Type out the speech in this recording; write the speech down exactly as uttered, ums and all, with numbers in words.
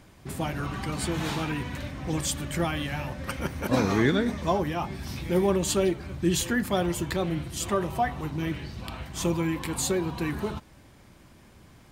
fighter because everybody wants to try you out. Oh, really? Oh, yeah. They want to say, these street fighters would come and start a fight with me so they could say that they whipped